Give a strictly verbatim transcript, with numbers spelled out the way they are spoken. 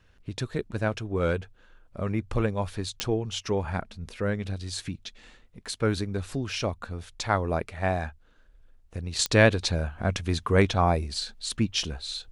He took it without a word, only pulling off his torn straw hat and throwing it at his feet, exposing the full shock of tow-like hair. Then he stared at her out of his great eyes, speechless.